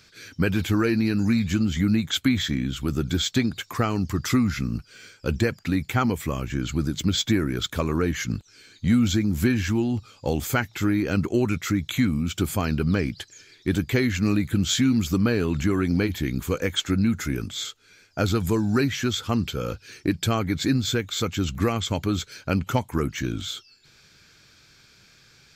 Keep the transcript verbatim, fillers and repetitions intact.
Mediterranean region's unique species with a distinct crown protrusion adeptly camouflages with its mysterious coloration, using visual, olfactory and auditory cues to find a mate. It occasionally consumes the male during mating for extra nutrients. As a voracious hunter, it targets insects such as grasshoppers and cockroaches.